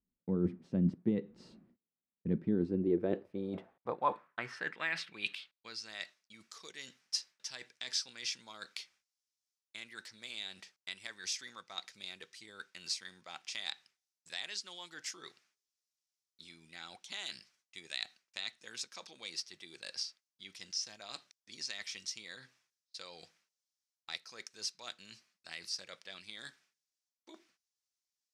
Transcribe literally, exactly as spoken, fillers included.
or sends bits. It appears in the event feed. But what I said last week was that you couldn't type exclamation mark and your command and have your StreamerBot command appear in the StreamerBot chat. That is no longer true. You now can do that. In fact, there's a couple ways to do this. You can set up these actions here. So I click this button that I've set up down here. Boop.